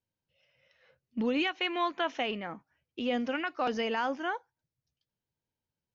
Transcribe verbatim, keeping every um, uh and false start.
Volia fer molta feina, i entre una cosa i l'altra...